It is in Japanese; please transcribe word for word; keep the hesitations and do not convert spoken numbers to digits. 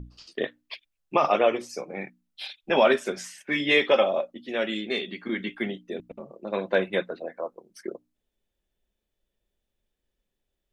して。まあ、あるあるっすよね。でもあれですよ、水泳からいきなりね、陸、陸にっていうのはなかなか大変やったんじゃないかなと思うんですけど。